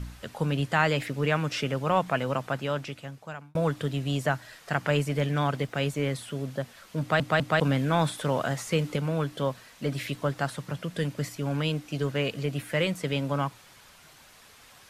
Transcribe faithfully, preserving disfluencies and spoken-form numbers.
come l'Italia, e figuriamoci l'Europa, l'Europa di oggi che è ancora molto divisa tra paesi del nord e paesi del sud. Un paese pa- pa- come il nostro eh, sente molto le difficoltà, soprattutto in questi momenti dove le differenze vengono